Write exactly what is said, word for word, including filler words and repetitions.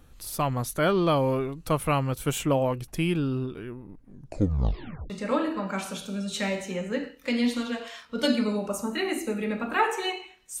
самmanställa och ta fram ett förslag till. Ролик, вам кажется, что вы изучаете язык, конечно же. В итоге вы его посмотрели, свое время потратили,